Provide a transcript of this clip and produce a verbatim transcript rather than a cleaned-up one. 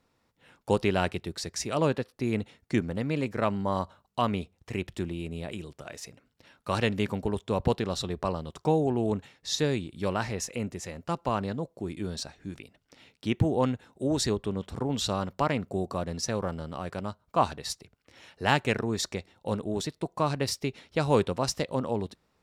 Kotilääkitykseksi aloitettiin kymmenen milligrammaa amitriptyliiniä iltaisin. Kahden viikon kuluttua potilas oli palannut kouluun, söi jo lähes entiseen tapaan ja nukkui yönsä hyvin. Kipu on uusiutunut runsaan parin kuukauden seurannan aikana kahdesti. Lääkeruiske on uusittu kahdesti ja hoitovaste on ollut